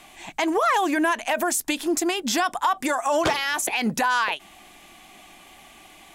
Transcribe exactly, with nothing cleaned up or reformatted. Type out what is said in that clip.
And while you're not ever speaking to me, jump up your own ass and die.